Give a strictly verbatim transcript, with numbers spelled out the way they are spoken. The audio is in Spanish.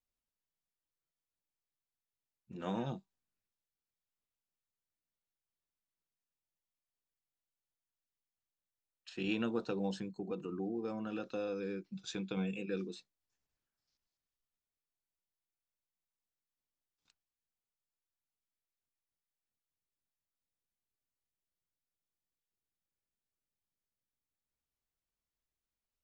No, sí, no cuesta como cinco o cuatro lucas una lata de doscientos mililitros, algo así.